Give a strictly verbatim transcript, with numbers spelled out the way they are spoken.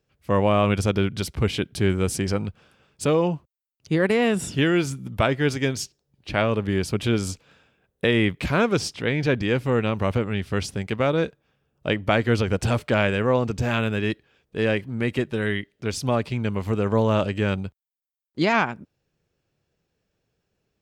for a while, and we decided to just push it to the season. So here it is. Here's Bikers Against Child Abuse, which is a kind of a strange idea for a nonprofit when you first think about it. Like bikers, like the tough guy, they roll into town and they they like make it their their small kingdom before they roll out again. Yeah.